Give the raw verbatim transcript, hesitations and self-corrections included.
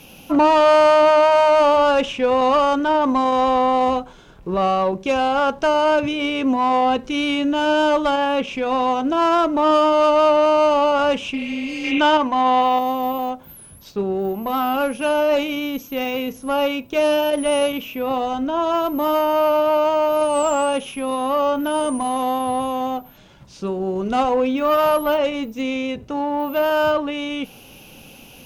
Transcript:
Що намо лауkia tavi motinele що намо, щі намо, сумажайся свайкеле що намо, що намо, сунау йолей діту вели